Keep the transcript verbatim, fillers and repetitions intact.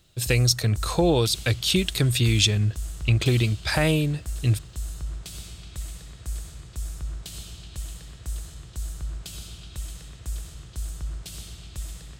things can cause acute confusion, including pain, in